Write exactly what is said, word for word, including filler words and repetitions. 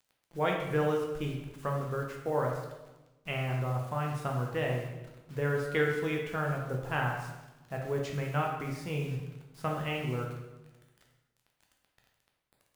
White villas peep from the birch forest, and on a fine summer day, there is scarcely a turn of the pass at which may not be seen some angler